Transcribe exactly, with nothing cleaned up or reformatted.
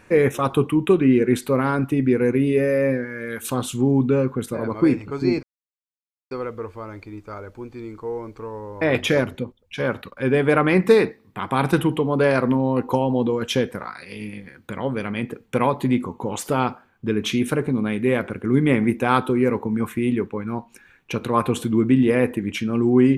è fatto tutto di ristoranti, birrerie, fast food, questa eh, roba qui. Vedi, così dovrebbero fare anche in Italia, punti di incontro. Eh, certo, certo, ed è veramente, a parte tutto moderno, comodo, eccetera, e, però veramente, però ti dico, costa delle cifre che non hai idea, perché lui mi ha invitato, io ero con mio figlio, poi no, ci ha trovato questi due biglietti vicino a lui,